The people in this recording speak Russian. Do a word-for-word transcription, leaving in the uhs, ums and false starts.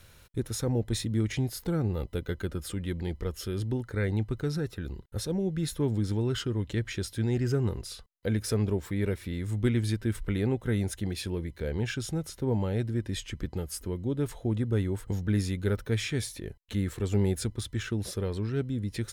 Это само по себе очень странно, так как этот судебный процесс был крайне показателен, а само убийство вызвало широкий общественный резонанс. Александров и Ерофеев были взяты в плен украинскими силовиками шестнадцатого мая две тысячи пятнадцатого года в ходе боев вблизи городка Счастье. Киев, разумеется, поспешил сразу же объявить их